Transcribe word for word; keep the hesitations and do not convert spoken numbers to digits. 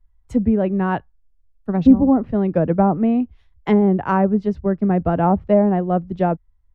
to be like not professional. People weren't feeling good about me, and I was just working my butt off there, and I loved the job.